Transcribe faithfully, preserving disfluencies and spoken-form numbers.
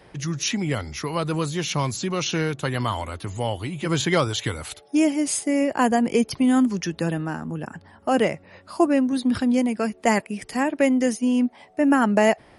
جور چی میگن؟ شعبده بازی شانسی باشه تا یه مهارت واقعی که بشه یادش گرفت. یه حس عدم اطمینان وجود داره معمولا. آره، خب امروز میخوایم یه نگاه دقیق تر بندازیم به منبع